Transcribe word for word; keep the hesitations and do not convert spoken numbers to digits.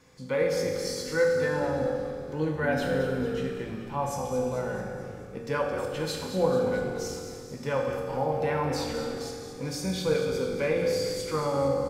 Basic, stripped down bluegrass rhythm that you can possibly learn. It dealt with just quarter notes. It dealt with all downstrokes. And essentially it was a bass, strum,